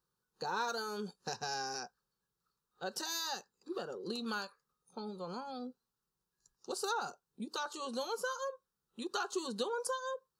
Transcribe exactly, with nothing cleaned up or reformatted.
Got him. Attack. You better leave my clones alone. What's up? You thought you was doing something? You thought you was doing something?